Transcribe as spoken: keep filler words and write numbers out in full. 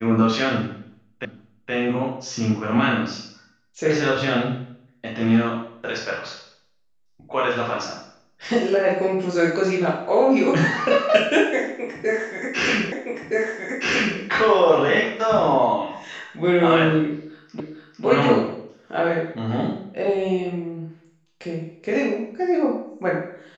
Segunda opción, tengo cinco hermanos. Sí, Tercera opción, he tenido tres perros. ¿Cuál es la falsa? la del concurso de cocina, obvio. Correcto. Bueno, A ver, bueno, voy uno, uno. yo. A ver, Ujú. em, ¿qué? ¿Qué digo? ¿Qué digo? Bueno.